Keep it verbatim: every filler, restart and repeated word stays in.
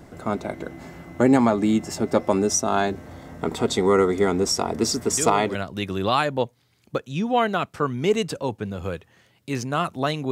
contactor. Right now my lead is hooked up on this side. I'm touching right over here on this side. This is the side. We're not legally liable, but you are not permitted to open the hood is not language